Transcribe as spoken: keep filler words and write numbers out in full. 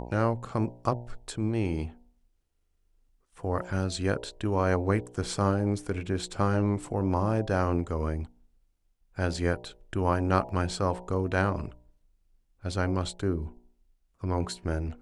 Now come up to me, for as yet do I await the signs that it is time for my down-going. As yet do I not myself go down, as I must do, amongst men.